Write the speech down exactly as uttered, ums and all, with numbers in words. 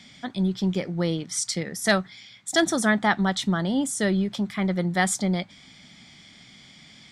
and you can get waves too. So stencils aren't that much money, so you can kind of invest in it